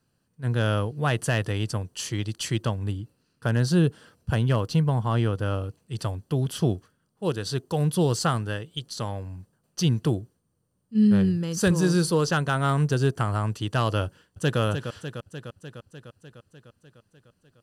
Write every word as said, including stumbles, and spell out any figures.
那个外在的一种驱驱动力，可能是朋友亲朋好友的一种督促，或者是工作上的一种进度，嗯，没错，甚至是说像刚刚就是唐唐提到的这个这个这个这个这个这个这个这个这个这个这个